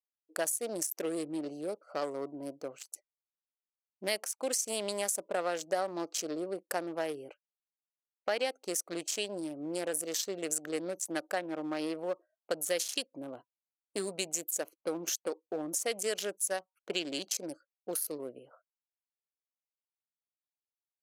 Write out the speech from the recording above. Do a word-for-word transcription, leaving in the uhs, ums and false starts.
Косыми струями льет холодный дождь. На экскурсии меня сопровождал молчаливый конвоир. В порядке исключения мне разрешили взглянуть на камеру моего подзащитного и убедиться в том, что он содержится в приличных условиях.